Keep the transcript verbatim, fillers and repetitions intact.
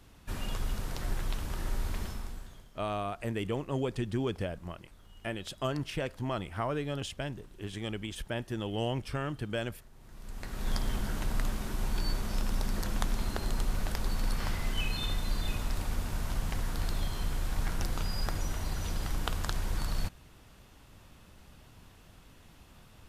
Uh, and they don't know what to do with that money. And it's unchecked money. How are they going to spend it? Is it going to be spent in the long term to benefit?